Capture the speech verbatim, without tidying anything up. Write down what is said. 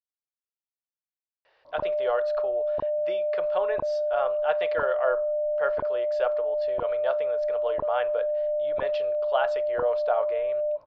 I think the art's cool. The components, um, I think, are, are perfectly acceptable too. I mean, nothing that's going to blow your mind, but you mentioned classic Euro style game.